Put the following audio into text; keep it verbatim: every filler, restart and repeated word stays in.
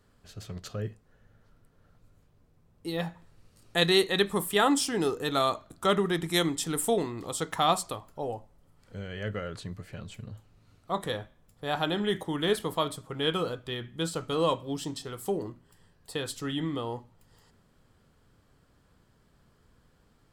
sæson tre. Ja. Er det, er det på fjernsynet, eller gør du det gennem telefonen, og så caster over? Øh, jeg gør alting på fjernsynet. Okay. For jeg har nemlig kunne læse på frem til på nettet, at det vist er bedre at bruge sin telefon til at streame med.